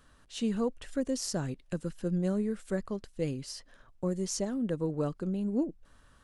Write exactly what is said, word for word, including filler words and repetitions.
She hoped for the sight of a familiar freckled face or the sound of a welcoming whoop.